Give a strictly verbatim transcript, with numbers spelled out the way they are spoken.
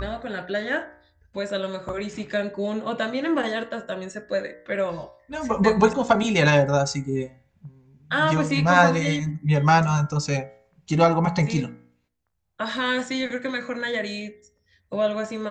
con la playa, pues a lo mejor y sí Cancún, o también en Vallarta también se puede, pero... No, voy, te... voy con familia, la verdad, así que... Ah, yo, pues sí, mi madre, mi hermano, entonces quiero algo más tranquilo. Sí. Ajá, sí, yo creo que mejor Nayarit o algo así más.